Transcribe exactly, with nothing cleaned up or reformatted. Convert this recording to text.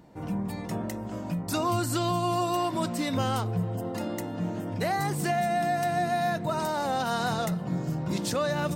tuzu mutima nezerwa ico